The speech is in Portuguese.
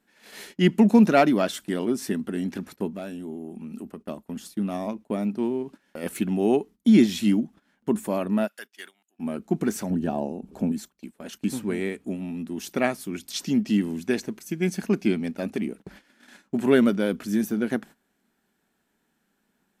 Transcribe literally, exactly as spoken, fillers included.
E, pelo contrário, acho que ele sempre interpretou bem o, o papel constitucional quando afirmou e agiu por forma a ter uma cooperação leal com o Executivo. Acho que isso uhum. é um dos traços distintivos desta presidência relativamente à anterior. O problema da presidência da República